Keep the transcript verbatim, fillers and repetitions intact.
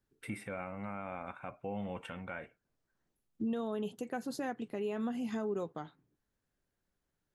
si se van a Japón o Shanghái. No, en este caso se aplicaría más es a Europa.